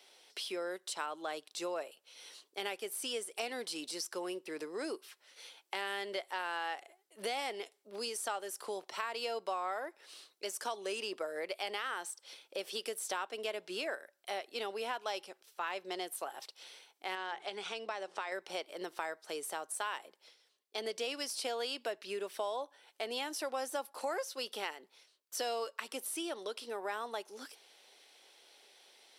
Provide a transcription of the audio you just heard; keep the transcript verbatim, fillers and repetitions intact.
pure childlike joy. And I could see his energy just going through the roof. And uh, then we saw this cool patio bar. It's called Ladybird, and asked if he could stop and get a beer. Uh, you know, we had like five minutes left uh, and hang by the fire pit in the fireplace outside. And the day was chilly but beautiful. And the answer was, of course we can. So I could see him looking around like, look.